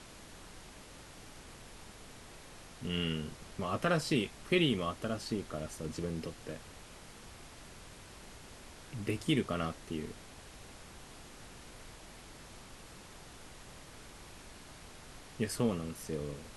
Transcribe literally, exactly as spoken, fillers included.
うん。まあ新しい、フェリーも新しいからさ、自分にとって。できるかなっていう。いや、そうなんですよ。